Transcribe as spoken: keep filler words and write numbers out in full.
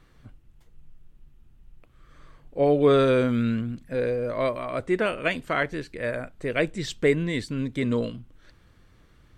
Og, øh, øh, og, og det, der rent faktisk er det rigtig spændende i sådan en genom,